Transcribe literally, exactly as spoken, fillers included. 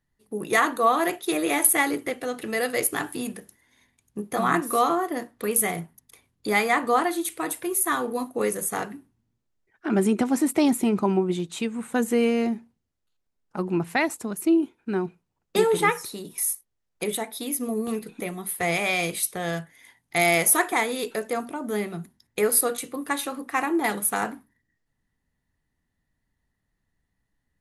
E agora que ele é C L T pela primeira vez na vida. Então Nossa. agora, pois é. E aí agora a gente pode pensar alguma coisa, sabe? Ah, mas então vocês têm assim como objetivo fazer alguma festa ou assim? Não, nem Eu por já isso. quis. Eu já quis muito ter uma festa. É, só que aí eu tenho um problema. Eu sou tipo um cachorro caramelo, sabe?